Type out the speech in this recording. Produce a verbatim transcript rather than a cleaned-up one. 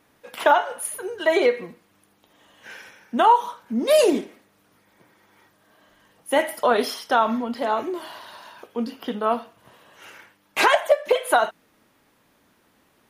ganzen Leben noch nie. Setzt euch, Damen und Herren und Kinder, kalte Pizza